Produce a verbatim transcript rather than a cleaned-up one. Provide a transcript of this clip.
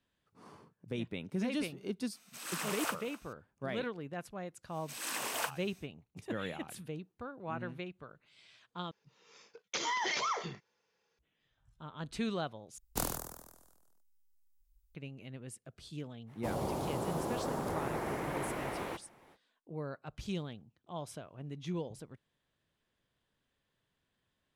vaping because it just it just it's vapor. vapor. Right. Literally, that's why it's called vaping. It's very odd. It's vapor, water mm-hmm. vapor. Um, uh, on two levels. And it was appealing yeah. to kids, and especially the product dispensers were appealing also, and the jewels that were